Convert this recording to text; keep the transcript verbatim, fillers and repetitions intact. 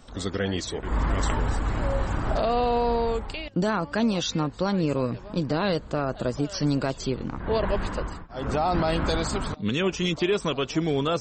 За границу? Да, конечно, планирую. И да, это отразится негативно. Мне очень интересно, почему у нас